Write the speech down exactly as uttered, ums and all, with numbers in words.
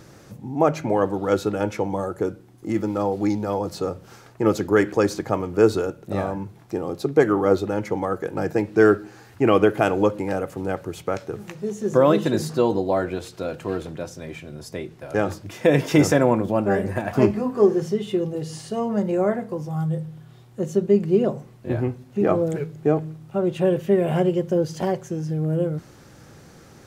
Much more of a residential market, even though we know it's a, you know, it's a great place to come and visit. Yeah. Um, you know, it's a bigger residential market, and I think they're, you know, they're kind of looking at it from that perspective. This is Burlington is still the largest uh, tourism destination in the state, though, yeah. just in case yeah. anyone was wondering I, that. I Googled this issue, and there's so many articles on it. It's a big deal. Yeah. Mm-hmm. People yep. are yep. probably trying to figure out how to get those taxes or whatever.